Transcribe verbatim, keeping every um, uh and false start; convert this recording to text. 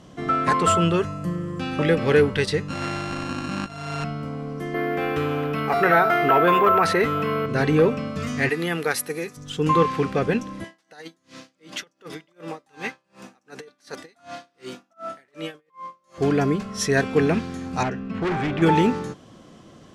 এত সুন্দর ফুলে ভরে উঠেছে। আপনারা নভেম্বর মাসে দাঁড়িয়েও অ্যাডেনিয়াম গাছ থেকে সুন্দর ফুল পাবেন। তাই এই ছোট্ট ভিডিওর মাধ্যমে আপনাদের সাথে এই অ্যাডেনিয়ামের ফুল আমি শেয়ার করলাম। আর ফুল ভিডিও লিঙ্ক